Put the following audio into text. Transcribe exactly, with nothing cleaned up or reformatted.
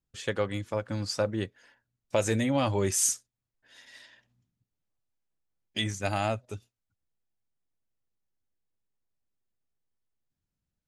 Chega alguém e fala que não sabe fazer nenhum arroz. Exato.